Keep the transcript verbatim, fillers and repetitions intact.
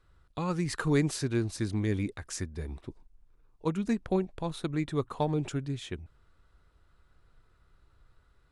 Are these coincidences merely accidental, or do they point possibly to a common tradition?